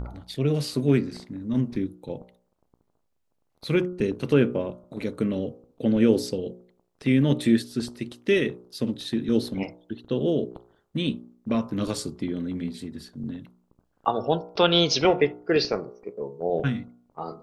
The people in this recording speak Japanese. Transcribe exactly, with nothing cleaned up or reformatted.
それはすごいですね。なんていうか、それって例えば顧客のこの要素っていうのを抽出してきて、その要素を持ってる人をにバーって流すっていうようなイメージですよね。あ、もう本当に自分もびっくりしたんですけども、はい。あ